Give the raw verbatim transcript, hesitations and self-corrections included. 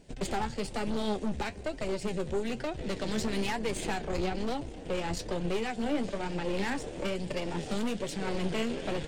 Estaba gestando un pacto que ayer se hizo público de cómo se venía desarrollando eh, a escondidas, ¿no? Y entre bambalinas, entre Amazon y personalmente para